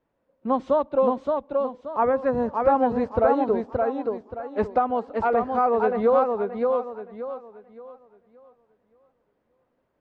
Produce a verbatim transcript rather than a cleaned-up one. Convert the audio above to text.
Nosotros, nosotros, a veces estamos distraídos, distraídos, estamos alejados de Dios, de Dios, de Dios.